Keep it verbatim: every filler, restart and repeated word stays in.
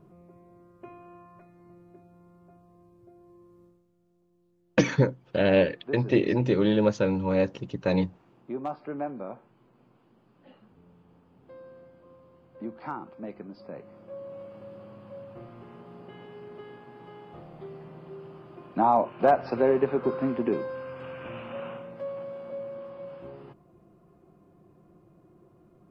This انت is, انت قولي لي مثلا هوايات ليكي تانية. you must remember, you can't make a mistake. Now, that's a very difficult thing to do.